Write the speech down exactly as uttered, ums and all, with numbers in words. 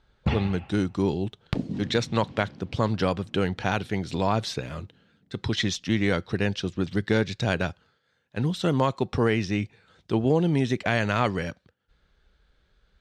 Magoo Gould, who just knocked back the plum job of doing Powderfinger's live sound to push his studio credentials with Regurgitator, and also Michael Parisi, the Warner Music A and R rep,